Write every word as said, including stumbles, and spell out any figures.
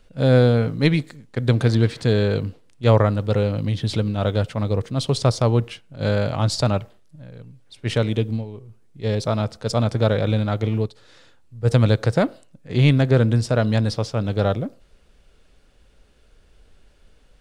ሜቢ ቀደም ከዚህ በፊት ያወራን ነበር ሜንሽን ስለምናረጋቸው ነገሮችና ሶስት ሐሳቦች አንስተናል ስፔሻሊ ደግሞ የጻናት ከጻናት ጋር ያለንን አገልግሎት በተመለከተ ይሄን ነገር እንድንሰራ የሚያነሳሳ ነገር አለ